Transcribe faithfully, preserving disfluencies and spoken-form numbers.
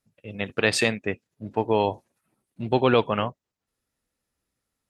en el presente, un poco, un poco loco, ¿no?